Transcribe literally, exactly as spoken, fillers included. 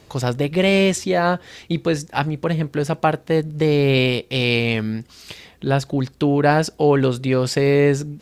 cosas de Grecia, y pues a mí, por ejemplo, esa parte de eh, las culturas o los dioses